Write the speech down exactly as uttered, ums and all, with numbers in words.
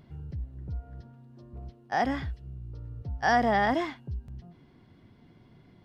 あらあらあら。